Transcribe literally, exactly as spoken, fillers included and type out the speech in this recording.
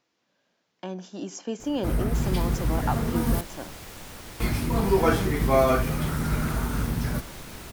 and he is facing an insurmountable uphill battle.